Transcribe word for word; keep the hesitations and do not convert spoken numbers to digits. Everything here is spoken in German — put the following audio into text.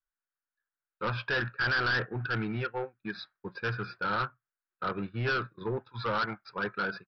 Das stellt keinerlei Unterminierung dieses Prozesses dar, da wir hier sozusagen zweigleisig